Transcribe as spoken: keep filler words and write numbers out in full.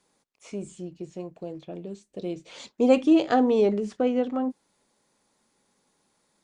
Sí, sí, que se encuentran los tres. Mira que a mí el Spider-Man